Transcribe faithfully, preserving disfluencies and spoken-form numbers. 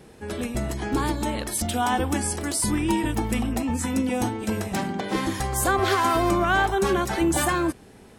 My lips try to whisper sweeter things in your ear. Somehow or other nothing sounds